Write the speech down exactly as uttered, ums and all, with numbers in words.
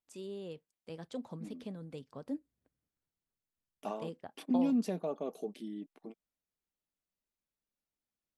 집 내가 좀 음. 검색해 놓은 데 있거든? 나 내가, 어, 풍년제가가 거기 본